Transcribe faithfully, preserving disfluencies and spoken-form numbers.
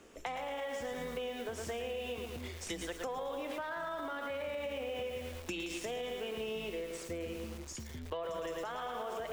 Hasn't been the same since the cold you found my day. We said we needed space, but all we found was the